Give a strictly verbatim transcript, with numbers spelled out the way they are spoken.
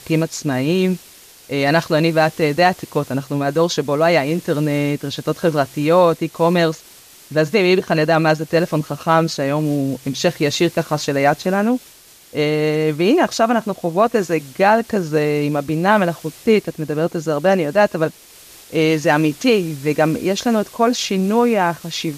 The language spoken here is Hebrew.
עסקים עצמאיים. אנחנו, אני ואת די עתיקות, אנחנו מהדור שבו לא היה אינטרנט, רשתות חברתיות, אי-קומרס, ואז מי בכלל ידע מה זה טלפון חכם, שהיום הוא המשך ישיר ככה של היד שלנו. והנה, עכשיו אנחנו חוות איזה גל כזה עם הבינה המלאכותית, את מדברת על זה הרבה, אני יודעת, אבל זה אמיתי, וגם יש לנו את כל שינוי החשיבה